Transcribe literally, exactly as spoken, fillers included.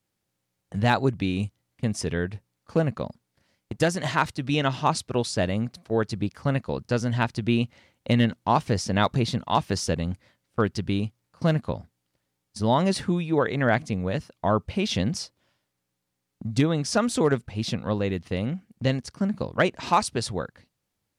that would be considered clinical. It doesn't have to be in a hospital setting for it to be clinical. It doesn't have to be in an office, an outpatient office setting for it to be clinical. As long as who you are interacting with are patients doing some sort of patient-related thing, then it's clinical, right? Hospice work.